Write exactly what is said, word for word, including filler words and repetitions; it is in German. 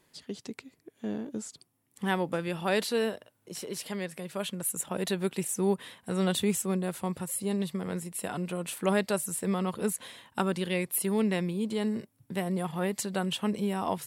richtig äh, ist. Ja, wobei wir heute, ich, ich kann mir jetzt gar nicht vorstellen, dass das heute wirklich so, also natürlich so in der Form passieren. Ich meine, man sieht es ja an George Floyd, dass es immer noch ist, aber die Reaktion der Medien werden ja heute dann schon eher auf